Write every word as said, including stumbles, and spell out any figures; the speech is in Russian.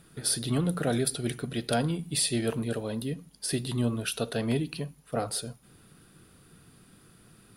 Соединенное Королевство Великобритании и Северной Ирландии, Соединенные Штаты Америки, Франция.